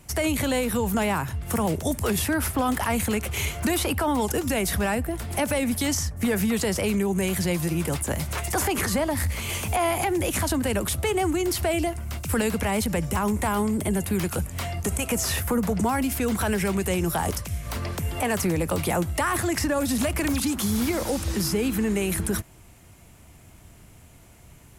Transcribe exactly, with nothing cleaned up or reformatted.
steen gelegen of nou ja, vooral op een surfplank eigenlijk. Dus ik kan wel wat updates gebruiken. App eventjes via vier zes een nul negen zeven drie. Dat, uh, dat vind ik gezellig. Uh, en ik ga zo meteen ook Spin and Win spelen. Voor leuke prijzen bij Downtown. En natuurlijk uh, de tickets voor de Bob Marley film gaan er zo meteen nog uit. En natuurlijk ook jouw dagelijkse dosis lekkere muziek hier op zevenennegentig.